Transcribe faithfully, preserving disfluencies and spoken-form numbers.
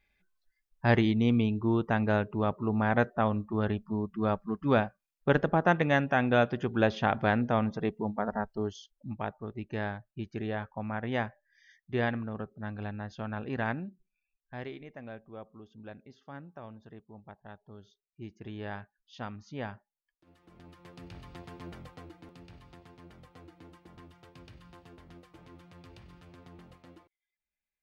Hari ini Minggu tanggal dua puluh Maret tahun dua ribu dua puluh dua, bertepatan dengan tanggal tujuh belas Sya'ban tahun seribu empat ratus empat puluh tiga Hijriah Qamariyah. Dan menurut penanggalan nasional Iran, hari ini tanggal dua puluh sembilan Isfan tahun seribu empat ratus Hijriah Syamsiyah.